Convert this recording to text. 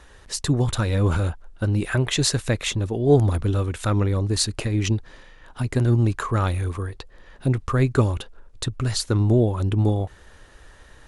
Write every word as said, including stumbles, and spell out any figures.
as to what I owe her, and the anxious affection of all my beloved family on this occasion, I can only cry over it, and pray God to bless them more and more.